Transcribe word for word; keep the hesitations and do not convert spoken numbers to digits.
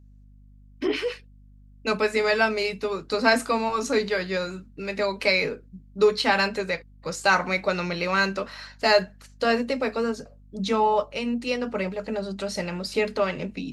No, pues dímelo a mí, tú, tú sabes cómo soy yo, yo me tengo que duchar antes de acostarme cuando me levanto, o sea, todo ese tipo de cosas. Yo entiendo, por ejemplo, que nosotros tenemos cierto beneficio